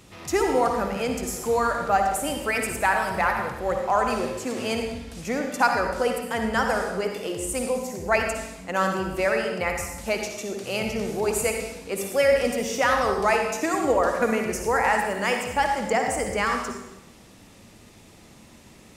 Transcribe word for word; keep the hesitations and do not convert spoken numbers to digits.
Two more come in to score, but Saint Francis battling back in the fourth. Artie with two in. Drew Tucker plates another with a single to right. And on the very next pitch to Andrew Wojcik, it's flared into shallow right. Two more come in to score as the Knights cut the deficit down to